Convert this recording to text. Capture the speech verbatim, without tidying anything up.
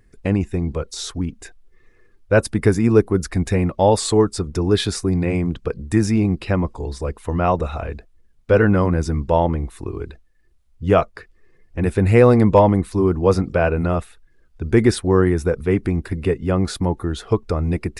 anything but sweet. That's because e-liquids contain all sorts of deliciously named but dizzying chemicals like formaldehyde, better known as embalming fluid. Yuck. And if inhaling embalming fluid wasn't bad enough, the biggest worry is that vaping could get young smokers hooked on nicotine.